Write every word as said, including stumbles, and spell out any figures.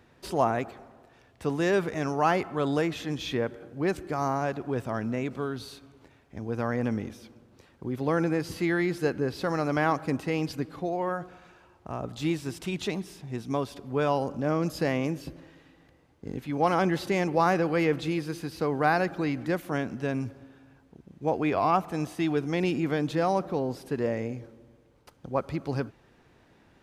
It's like to live in right relationship with God, with our neighbors, and with our enemies. We've learned in this series that the Sermon on the Mount contains the core of Jesus' teachings, his most well-known sayings. If you want to understand why the way of Jesus is so radically different than what we often see with many evangelicals today, what people have